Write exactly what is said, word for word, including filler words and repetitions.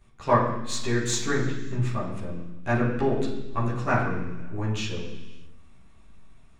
Clark stared straight in front of him at a bolt on the clattering windshield.